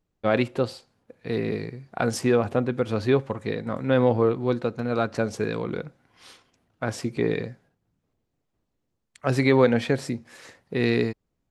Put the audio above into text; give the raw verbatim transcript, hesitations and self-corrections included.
Evaristos eh, han sido bastante persuasivos porque no, no hemos vuel- vuelto a tener la chance de volver. Así que, así que bueno, Jersey.